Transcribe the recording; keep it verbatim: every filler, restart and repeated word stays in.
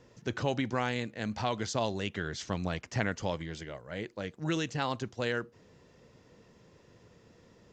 the Kobe Bryant and Pau Gasol Lakers from like ten or twelve years ago, right? Like really talented player.